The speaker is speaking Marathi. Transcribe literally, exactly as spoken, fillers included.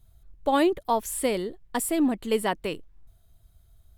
पॉईंट ऑफ सेल असे म्हटले जाते.